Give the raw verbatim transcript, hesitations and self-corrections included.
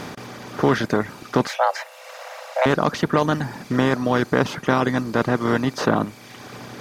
Voorzitter, tot slot. Meer actieplannen, meer mooie persverklaringen, daar hebben we niets aan.